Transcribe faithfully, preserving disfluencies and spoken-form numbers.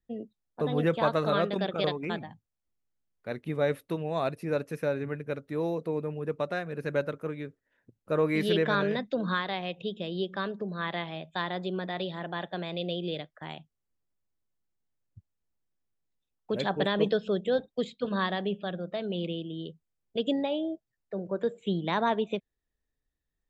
हम्म, तो पता नहीं मुझे क्या पता था ना कांड तुम करके करोगी। रखा था। घर की वाइफ तुम हो, हर चीज अच्छे से अरेंजमेंट करती हो, तो, तो मुझे पता है मेरे से बेहतर करोगी। करोगी ये इसलिए काम मैंने। ना तुम्हारा है, ठीक है, ये काम तुम्हारा है, सारा जिम्मेदारी हर बार का मैंने नहीं ले रखा है। कुछ भाई कुछ अपना भी तो। तो सोचो, कुछ तुम्हारा भी फर्ज होता है मेरे लिए। लेकिन नहीं, तुमको तो शीला भाभी से